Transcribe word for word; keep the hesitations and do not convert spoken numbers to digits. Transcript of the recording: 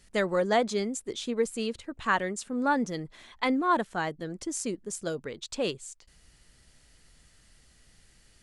There were legends that she received her patterns from London and modified them to suit the Slowbridge taste.